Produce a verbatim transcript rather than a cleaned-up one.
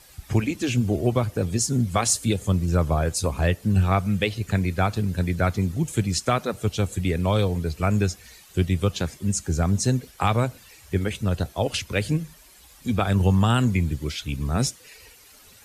politischen Beobachter wissen, was wir von dieser Wahl zu halten haben, welche Kandidatinnen und Kandidaten gut für die Start-up-Wirtschaft, für die Erneuerung des Landes, für die Wirtschaft insgesamt sind. Aber wir möchten heute auch sprechen über einen Roman, den du geschrieben hast.